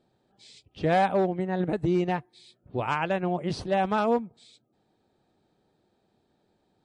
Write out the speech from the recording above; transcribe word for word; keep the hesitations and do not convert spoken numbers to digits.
جاءوا من المدينة وأعلنوا إسلامهم